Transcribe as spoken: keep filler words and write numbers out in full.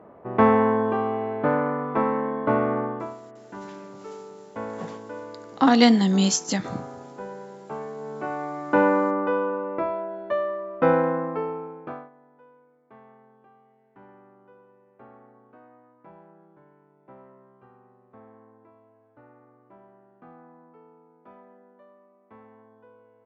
Аля на месте.